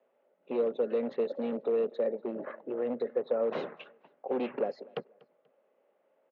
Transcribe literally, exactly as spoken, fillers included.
He also links his name to a charity event, the Charles Coody Classic.